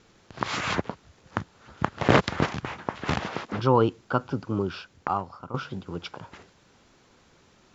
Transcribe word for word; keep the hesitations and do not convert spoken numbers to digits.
джой как ты думаешь ал хорошая девочка